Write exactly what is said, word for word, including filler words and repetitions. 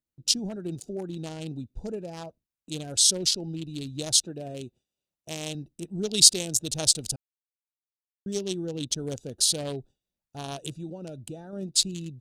two hundred forty-nine. We put it out in our social media yesterday, and it really stands the test of time. Really, really terrific. So uh, if you want a guaranteed